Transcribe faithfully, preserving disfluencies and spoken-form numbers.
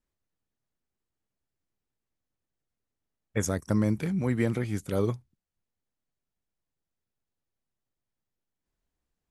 Exactamente, muy bien registrado.